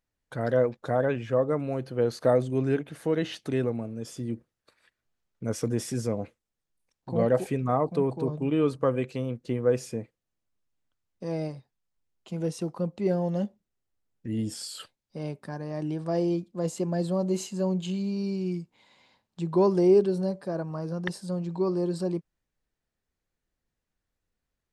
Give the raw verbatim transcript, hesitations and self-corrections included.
Cara, o cara joga muito, velho. Os caras, os goleiros que foram estrela, mano, nesse, nessa decisão. Agora, a Conco- final, tô, tô Concordo. curioso pra ver quem, quem vai ser. É, quem vai ser o campeão, né? Isso. É, cara, e ali vai, vai ser mais uma decisão de, de goleiros, né, cara? Mais uma decisão de goleiros ali